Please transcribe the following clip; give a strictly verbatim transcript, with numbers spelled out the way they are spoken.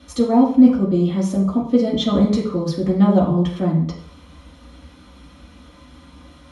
Mister Ralph Nickleby has some confidential intercourse with another old friend.